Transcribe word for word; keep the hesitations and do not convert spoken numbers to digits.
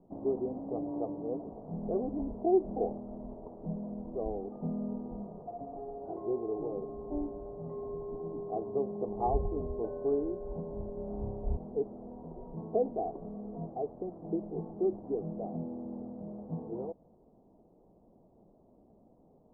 good income coming in, everything's paid for. So I gave it away. I built some houses for free. It's payback. I think people should give back. You know?